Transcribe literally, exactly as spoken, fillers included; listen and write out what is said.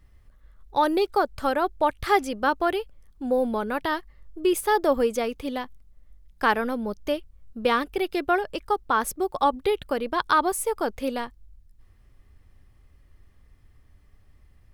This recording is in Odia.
ଅନେକ ଥର ପଠାଯିବା ପରେ ମୋ ମନଟା ବିଷାଦ ହୋଇଯାଇଥିଲା, କାରଣ ମୋତେ ବ୍ୟାଙ୍କରେ କେବଳ ଏକ ପାସ୍‌ବୁକ୍ ଅପଡେଟ୍ କରିବା ଆବଶ୍ୟକ ଥିଲା।